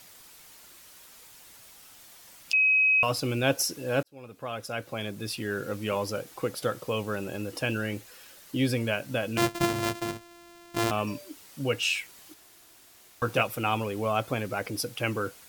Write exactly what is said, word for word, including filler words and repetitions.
Awesome, and that's that's one of the products I planted this year of y'all's, that Quick Start Clover and the, and the ten ring, using that that um, which worked out phenomenally well. I planted back in September.